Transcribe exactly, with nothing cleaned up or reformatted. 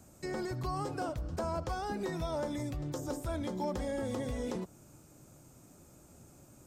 Likonda tabani gali sasa niko be